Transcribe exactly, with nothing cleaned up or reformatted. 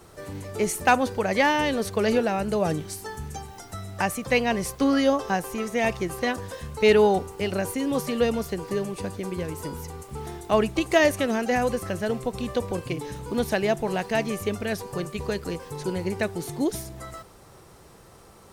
estamos por allá en los colegios lavando baños. Así tengan estudio, así sea quien sea, pero el racismo sí lo hemos sentido mucho aquí en Villavicencio. Ahorita es que nos han dejado descansar un poquito porque uno salía por la calle y siempre era su cuentico de su negrita cuscús.